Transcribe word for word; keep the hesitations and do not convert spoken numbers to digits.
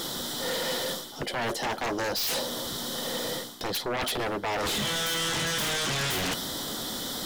I'll try to tackle this. Thanks for watching, everybody.